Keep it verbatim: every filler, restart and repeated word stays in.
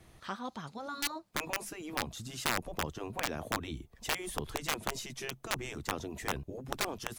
好好把握喽。本公司以往之绩效不保证未来获利，且与所推荐分析之个别有价证券无不当之